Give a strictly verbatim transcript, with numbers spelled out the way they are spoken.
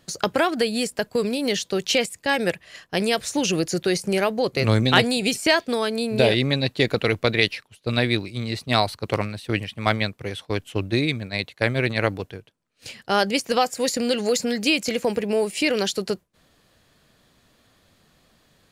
А правда, есть такое мнение, что часть камер не обслуживается, то есть не работает. Именно... Они висят, но они не... Да, именно те, которые подрядчик установил и не снял, с которым на сегодняшний момент происходят суды, именно эти камеры не работают. двести двадцать восемь ноль восемь ноль девять, телефон прямого эфира, на что-то